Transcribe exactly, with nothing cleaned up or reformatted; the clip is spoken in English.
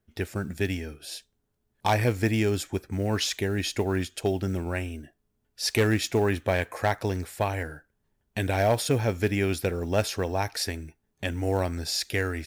different videos. I have videos with more scary stories told in the rain, scary stories by a crackling fire, and I also have videos that are less relaxing and more on the scary